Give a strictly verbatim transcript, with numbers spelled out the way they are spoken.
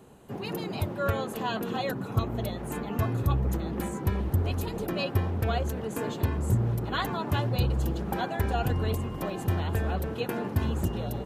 Women and girls have higher confidence and more competence. They tend to make wiser decisions. And I'm on my way to teach a mother-daughter Grace and Poise class where I will give them these skills.